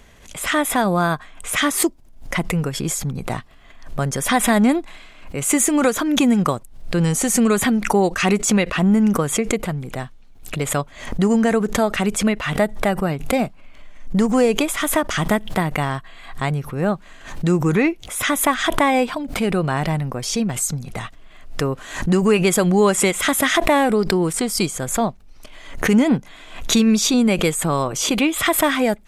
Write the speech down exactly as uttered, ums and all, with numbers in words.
사사와 사숙 같은 것이 있습니다. 먼저 사사는 스승으로 섬기는 것 또는 스승으로 삼고 가르침을 받는 것을 뜻합니다. 그래서 누군가로부터 가르침을 받았다고 할 때 누구에게 사사받았다가 아니고요. 누구를 사사하다의 형태로 말하는 것이 맞습니다. 또 누구에게서 무엇을 사사하다로도 쓸 수 있어서 그는 김 시인에게서 시를 사사하였다